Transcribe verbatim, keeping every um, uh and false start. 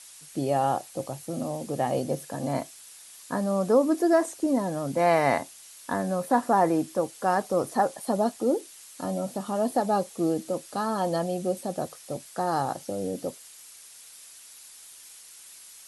ピアとかそのぐらいですかね。あの、動物が好きなので、あの、サファリとか、あとさ砂漠あの、サハラ砂漠とか、ナミブ砂漠とか、そういうと